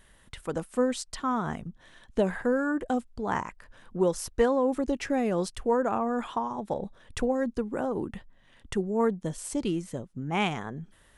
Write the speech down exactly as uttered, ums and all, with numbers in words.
For the first time, the herd of black will spill over the trails toward our hovel, toward the road, toward the cities of man.